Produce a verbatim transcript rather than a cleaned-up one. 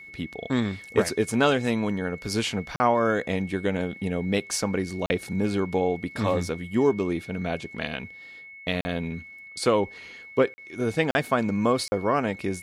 people. Mm, it's right. It's another thing when you're in a position of power and you're going to, you know, make somebody's life miserable because mm-hmm. of your belief in a magic man. And so, but the thing I find the most ironic is